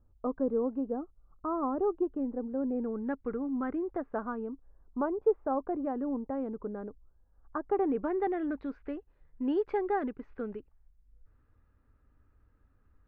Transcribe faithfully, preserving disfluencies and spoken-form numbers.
ఒక రోగిగా, ఆ ఆరోగ్య కేంద్రంలో నేను ఉన్నప్పుడు మరింత సహాయం, మంచి సౌకర్యాలు ఉంటాయనుకున్నాను. అక్కడ నిబంధనలను చూస్తే నీచంగా అనిపిస్తుంది.